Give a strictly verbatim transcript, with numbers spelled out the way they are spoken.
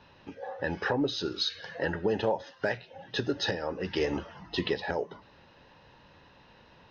and promises, and went off back to the town again to get help.